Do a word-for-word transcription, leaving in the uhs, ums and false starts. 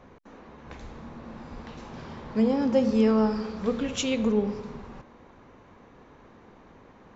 мне надоело выключи игру